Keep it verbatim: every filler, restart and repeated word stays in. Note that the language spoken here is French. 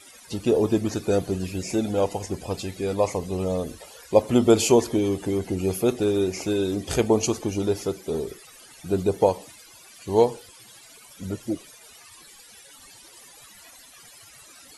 Au début, c'était un peu difficile, mais à force de pratiquer, là, ça devient la plus belle chose que, que, que j'ai faite et c'est une très bonne chose que je l'ai faite euh, dès le départ. Tu vois? Du coup,